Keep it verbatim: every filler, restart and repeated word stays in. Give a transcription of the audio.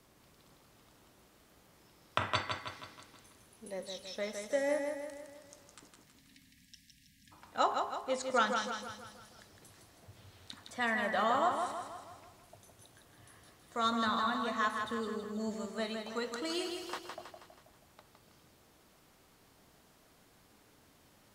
Let's twist it. Oh, it's crunchy. Turn it off. From now on, you have to move very quickly.